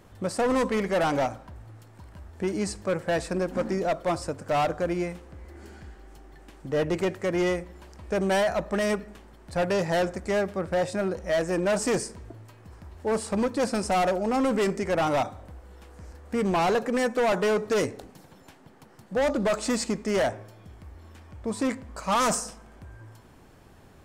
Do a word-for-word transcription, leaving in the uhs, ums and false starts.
मैं सब नूं अपील करांगा भी इस प्रोफैशन के प्रति आपां सत्कार करिए, डेडिकेट करिए। तो मैं अपने साडे health care professional as a nurses वो समुचे संसार उन्होंने बेनती करांगा भी मालक ने तुहाडे उत्ते बहुत बख्शिश की है, तुसी खास